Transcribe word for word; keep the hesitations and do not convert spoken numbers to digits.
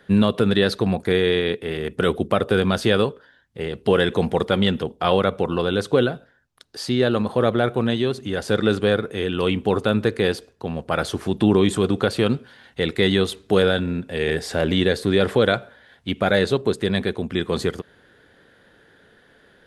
no tendrías como que eh, preocuparte demasiado eh, por el comportamiento. Ahora, por lo de la escuela, sí, a lo mejor hablar con ellos y hacerles ver eh, lo importante que es como para su futuro y su educación, el que ellos puedan eh, salir a estudiar fuera, y para eso pues tienen que cumplir con ciertos